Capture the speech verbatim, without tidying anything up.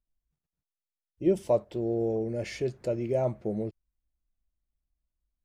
Io ho fatto una scelta di campo molto